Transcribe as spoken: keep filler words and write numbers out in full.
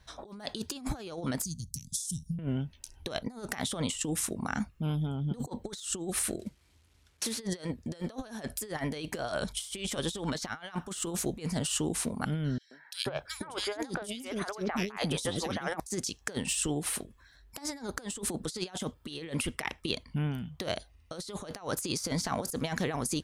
我们一定会有我们自己的感受。嗯，对，那个感受你舒服吗？嗯哼哼，如果不舒服，就是人人都会很自然的一个需求，就是我们想要让不舒服变成舒服嘛。嗯，对。那我觉得那个觉察，如果讲白一点，就是我想要让自己更舒服。但是那个更舒服不是要求别人去改变，嗯，对，而是回到我自己身上，我怎么样可以让我自己